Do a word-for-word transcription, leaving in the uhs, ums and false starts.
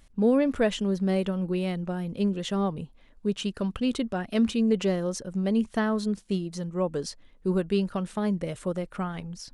More impression was made on Guyenne by an English army, which he completed by emptying the jails of many thousand thieves and robbers who had been confined there for their crimes.